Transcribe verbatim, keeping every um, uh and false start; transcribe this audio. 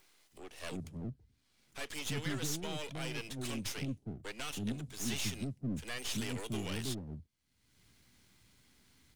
would help. Hi P J, we're a small island country. We're not in the position, financially or otherwise,